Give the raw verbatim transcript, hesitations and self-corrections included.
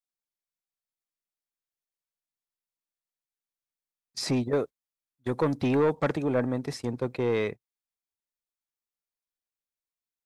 Sí, yo, yo contigo particularmente siento que